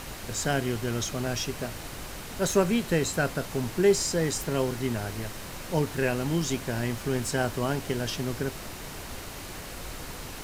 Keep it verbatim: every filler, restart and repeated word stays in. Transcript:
anniversario della sua nascita, la sua vita è stata complessa e straordinaria. Oltre alla musica ha influenzato anche la scenografia.